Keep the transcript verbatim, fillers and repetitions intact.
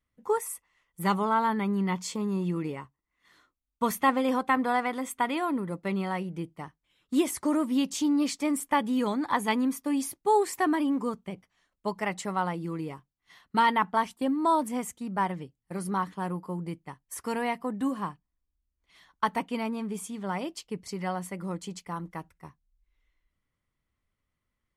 Kus, zavolala na ní nadšeně Julia. Postavili ho tam dole vedle stadionu, doplnila jí Dita. Je skoro větší než ten stadion a za ním stojí spousta maringotek, pokračovala Julia. Má na plachtě moc hezký barvy, rozmáchla rukou Dita, skoro jako duha. A taky na něm visí vlaječky, přidala se k holčičkám Katka.